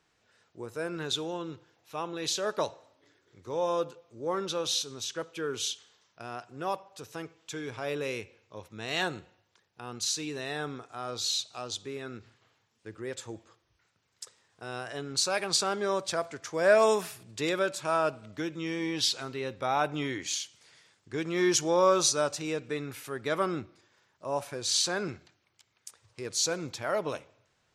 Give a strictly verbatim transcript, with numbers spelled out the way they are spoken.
within his own family circle. God warns us in the Scriptures uh, not to think too highly of men and see them as, as being the great hope. Uh, in Second Samuel chapter twelve, David had good news and he had bad news. Good news was that he had been forgiven of his sin. He had sinned terribly.